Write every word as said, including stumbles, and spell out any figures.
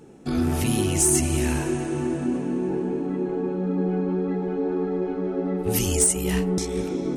Wizja. Wizja.